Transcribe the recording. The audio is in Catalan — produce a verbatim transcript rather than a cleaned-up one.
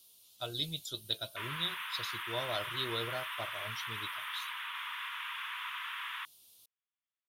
El límit sud de Catalunya se situava al riu Ebre per raons militars.